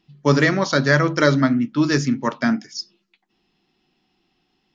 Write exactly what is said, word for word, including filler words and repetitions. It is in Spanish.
podremos hallar otras magnitudes importantes.